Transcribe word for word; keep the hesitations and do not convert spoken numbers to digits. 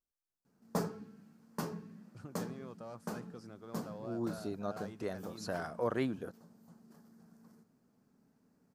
Uy, sí, no te entiendo. O sea, horrible.